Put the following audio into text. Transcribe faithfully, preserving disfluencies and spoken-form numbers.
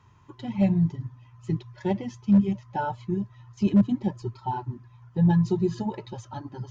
Rote Hemden sind prädestiniert dafür, sie im Winter zu tragen, wenn man sowieso etwas anderes